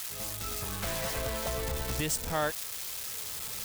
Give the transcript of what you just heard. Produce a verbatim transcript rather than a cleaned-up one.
This part